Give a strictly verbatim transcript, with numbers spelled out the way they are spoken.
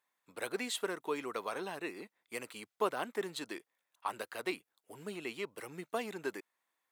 பிரகதீஸ்வரர் கோயிலோட வரலாறு எனக்கு இப்பதான் தெரிஞ்சது. அந்த கதை உண்மையிலேயே பிரமிப்பா இருந்தது.